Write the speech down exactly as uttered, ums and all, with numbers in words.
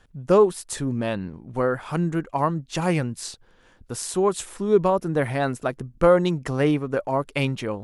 Those two men were hundred-armed giants. The swords flew about in their hands like the burning glaive of the archangel.